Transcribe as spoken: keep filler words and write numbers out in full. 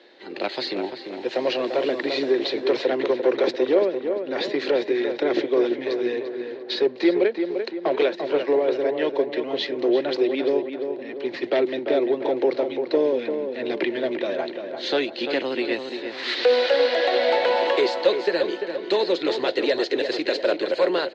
Rafa Simón. Empezamos a notar la crisis del sector cerámico en Port Castelló, las cifras de tráfico del mes de septiembre, aunque las cifras globales del año continúan siendo buenas debido eh, principalmente al buen comportamiento en, en la primera mitad del año. Soy Quique Rodríguez. Stock Ceramic. Todos los materiales que necesitas para tu reforma